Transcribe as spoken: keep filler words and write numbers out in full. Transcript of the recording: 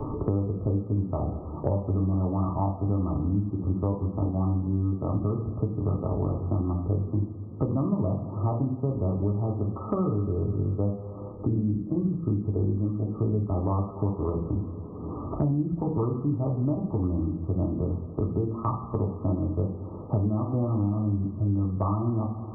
medications. I offer them when I want to offer them. I use the consultants I want to use. I'm very particular about where I send my patients. But nonetheless, having said that, what has occurred is, is that the industry today is infiltrated by large corporations. And these corporations have medical names to them. They're, they're big hospital centers that have now gone around and, and they're buying up